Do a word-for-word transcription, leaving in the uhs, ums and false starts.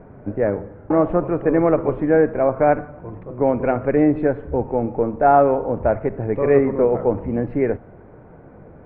Santiago, nosotros tenemos la posibilidad de trabajar con transferencias o con contado o tarjetas de crédito o con financieras.